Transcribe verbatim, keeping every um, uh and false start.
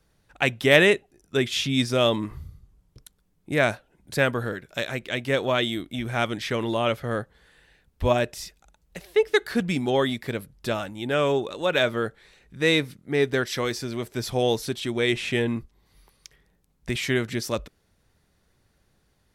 I get it. Like she's, um, yeah, it's Amber Heard. I, I, I get why you, you haven't shown a lot of her, but I think there could be more you could have done, you know, whatever. They've made their choices with this whole situation. They should have just let them